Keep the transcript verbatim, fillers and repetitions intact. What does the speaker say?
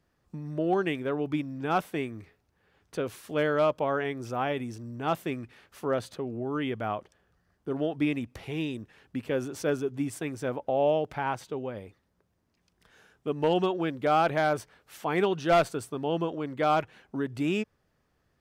mourning. There will be nothing to flare up our anxieties, nothing for us to worry about. There won't be any pain because it says that these things have all passed away. The moment when God has final justice, the moment when God redeems,